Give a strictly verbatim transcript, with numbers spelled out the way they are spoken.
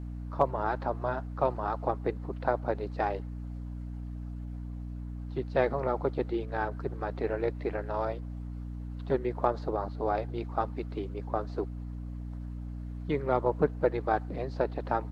เข้ามาหาธรรมะเข้ามาหาความเป็นพุทธะภายในใจจิตใจของเราก็จะดีงามขึ้นมาทีละเล็กทีละน้อยจนมีความสว่างไสวมีความปิติมีความสุขยิ่งเราประพฤติปฏิบัติเห็นสัจธรรม